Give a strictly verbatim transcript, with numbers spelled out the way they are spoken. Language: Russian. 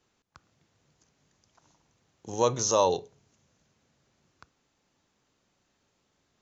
вокзал